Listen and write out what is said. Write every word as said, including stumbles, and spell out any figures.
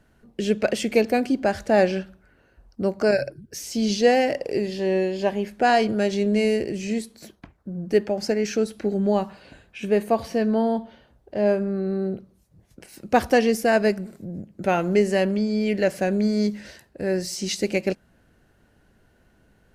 Je, pa- je suis quelqu'un qui partage. Donc, euh, si j'ai, je, j'arrive pas à imaginer juste dépenser les choses pour moi. Je vais forcément euh, f- partager ça avec enfin, mes amis, la famille, euh, si je sais qu'il y a quelqu'un